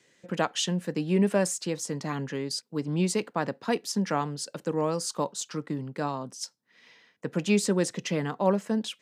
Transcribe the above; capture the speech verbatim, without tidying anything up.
production for the University of St Andrews with music by the pipes and drums of the Royal Scots Dragoon Guards. The producer was Katrina Oliphant,